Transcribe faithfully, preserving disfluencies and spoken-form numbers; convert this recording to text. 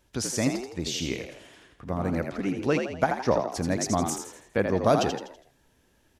percent this year, providing a pretty bleak backdrop to next month's federal budget.